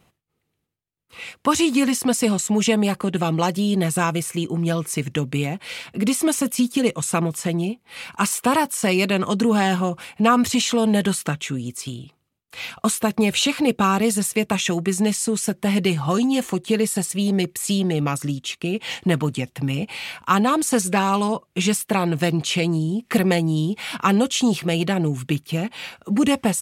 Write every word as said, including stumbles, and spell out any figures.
Pořídili jsme si ho s mužem jako dva mladí nezávislí umělci v době, kdy jsme se cítili osamoceni a starat se jeden o druhého nám přišlo nedostačující. Ostatně všechny páry ze světa showbiznesu se tehdy hojně fotily se svými psími mazlíčky nebo dětmi a nám se zdálo, že stran venčení, krmení a nočních mejdanů v bytě bude pes